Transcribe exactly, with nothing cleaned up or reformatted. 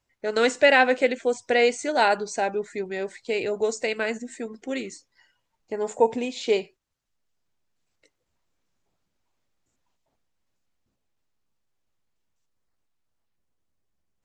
Eu não esperava que ele fosse pra esse lado, sabe, o filme. Eu fiquei, eu gostei mais do filme por isso, porque não ficou clichê.